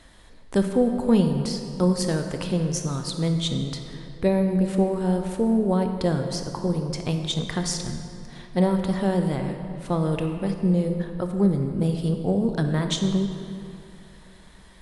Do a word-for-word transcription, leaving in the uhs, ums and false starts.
The four queens, also of the kings last mentioned, bearing before her four white doves according to ancient custom, and after her there followed a retinue of women making all imaginable